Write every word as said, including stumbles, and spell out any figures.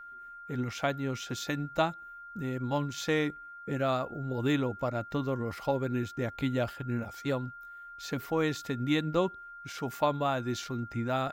En los años sesenta, eh, Montse era un modelo para todos los jóvenes de aquella generación. Se fue extendiendo su fama de santidad